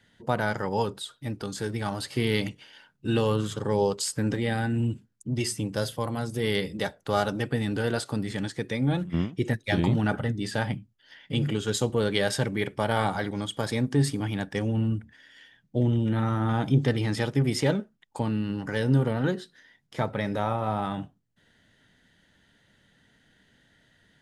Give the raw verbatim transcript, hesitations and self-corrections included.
para robots. Entonces, digamos que los robots tendrían distintas formas de, de actuar dependiendo de las condiciones que tengan Ujú, y tendrían como sí. un aprendizaje. E incluso eso podría servir para algunos pacientes. Imagínate un, una inteligencia artificial con redes neuronales que aprenda